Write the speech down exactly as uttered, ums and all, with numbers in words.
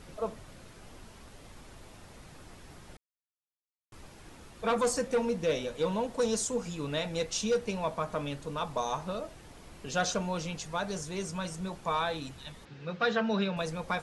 Para você ter uma ideia, eu não conheço o Rio, né? Minha tia tem um apartamento na Barra, já chamou a gente várias vezes, mas meu pai, né? Meu pai já morreu, mas meu pai